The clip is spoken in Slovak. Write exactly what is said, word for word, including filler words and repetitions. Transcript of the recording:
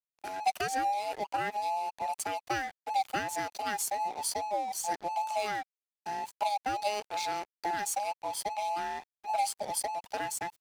Wykazanie oparli policjanta wykaza trasy osoby z Obydlia. W przypadku, że trasa osoby na bezsposób trasach